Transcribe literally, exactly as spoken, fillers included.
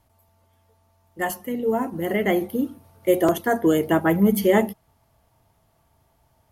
Gaztelua berreraiki eta ostatu eta bainuetxeak ireki.